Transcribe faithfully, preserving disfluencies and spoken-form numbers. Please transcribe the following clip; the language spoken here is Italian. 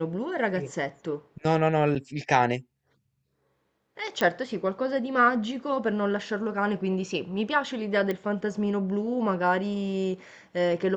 blu o il ragazzetto? No, no, no, il, il cane. Eh certo, sì, qualcosa di magico per non lasciarlo cane, quindi sì, mi piace l'idea del fantasmino blu, magari eh, che lo